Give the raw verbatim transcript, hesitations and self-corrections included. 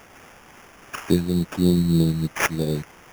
Seventeen minutes left.